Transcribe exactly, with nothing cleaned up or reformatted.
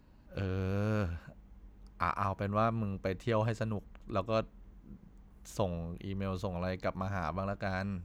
เอออ่ะเอาเป็นว่ามึงไปเที่ยวให้สนุกแล้วก็ส่งอีเมลส่งอะไรกลับมาหาบ้างละกัน